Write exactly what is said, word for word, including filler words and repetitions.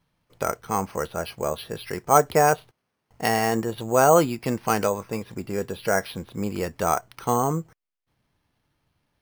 dot com forward slash Welsh History Podcast. And as well, you can find all the things that we do at distractions media dot com.